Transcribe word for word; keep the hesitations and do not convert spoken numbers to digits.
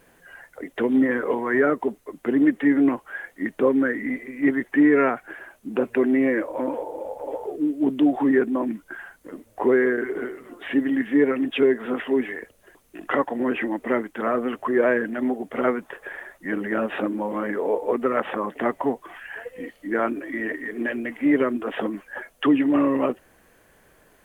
I to mi je ovaj, jako primitivno i to me iritira da to nije u duhu jednom koje civilizirani čovjek zaslužuje. Kako možemo praviti razliku? Ja je ne mogu praviti jer ja sam ovaj, odrasao tako. Ja ne negiram da sam Tuđmanovac,